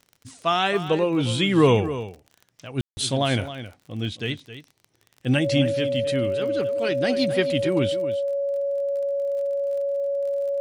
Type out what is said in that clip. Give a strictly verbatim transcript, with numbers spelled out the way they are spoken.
five below zero. That was in Salina on this date in nineteen fifty-two. That was a quite nineteen fifty-two was